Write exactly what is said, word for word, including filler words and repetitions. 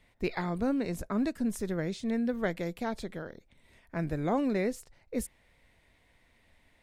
The album is under consideration in the reggae category, and the long list is